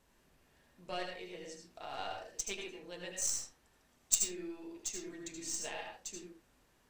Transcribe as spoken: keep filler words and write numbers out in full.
but it has uh, taken limits to to reduce that, to